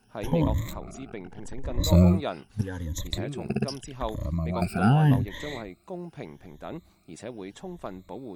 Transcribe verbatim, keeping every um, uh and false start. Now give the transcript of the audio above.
喺美國投資並聘請更多工人，而且從今之後，美國對外貿易將會係公平平等，而且會充分保護